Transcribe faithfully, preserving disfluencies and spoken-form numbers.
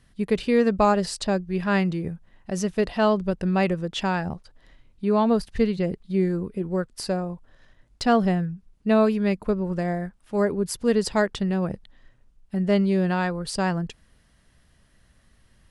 You could hear the bodice tug behind you, as if it held but the might of a child. You almost pitied it, you, it worked so. Tell him, no, you may quibble there, for it would split his heart to know it. And then you and I were silent.